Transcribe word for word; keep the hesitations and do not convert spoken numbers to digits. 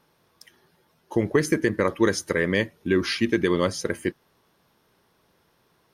Con queste temperature estreme le uscite devono essere effettuate